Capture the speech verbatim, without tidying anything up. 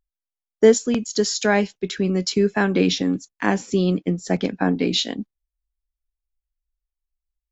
This leads to strife between the two foundations, as seen in Second Foundation.